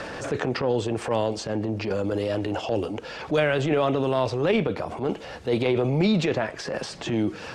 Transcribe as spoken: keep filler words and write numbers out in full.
the controls in France and in Germany and in Holland. Whereas, you know, under the last Labour government, they gave immediate access to